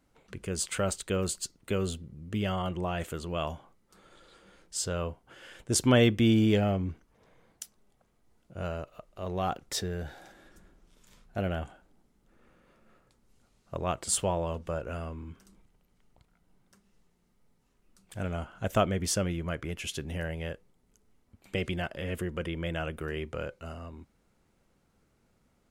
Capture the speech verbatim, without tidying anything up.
because trust goes goes beyond life as well. So this may be um, uh, a lot to, I don't know, a lot to swallow, but um, I don't know. I thought maybe some of you might be interested in hearing it. Maybe not everybody may not agree, but um,